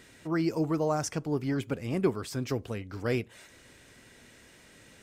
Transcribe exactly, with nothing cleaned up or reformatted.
over the last couple of years, but Andover Central played great.